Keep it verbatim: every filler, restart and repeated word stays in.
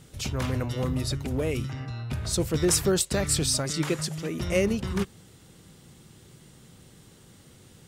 you know, in a more musical way. So for this first exercise, you get to play any group